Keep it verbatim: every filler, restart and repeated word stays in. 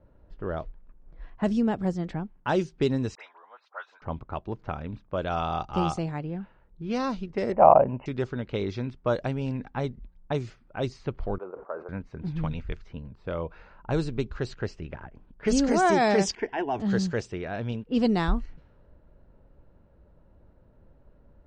throughout. Have you met President Trump? I've been in the same room with President Trump a couple of times, but uh, did he uh, say hi to you? Yeah, he did uh, on two different occasions. But I mean, I I've I supported the president since mm-hmm. twenty fifteen, so I was a big Chris Christie guy. Chris you Christie, were. Chris, I love Chris mm-hmm. Christie. I mean, even now.